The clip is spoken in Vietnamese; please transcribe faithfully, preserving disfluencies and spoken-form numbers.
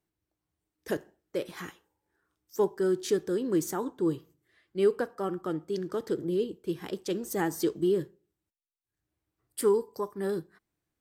Thật tệ hại. Volker chưa tới mười sáu tuổi. Nếu các con còn tin có Thượng Đế thì hãy tránh ra rượu bia. Chú Wagner,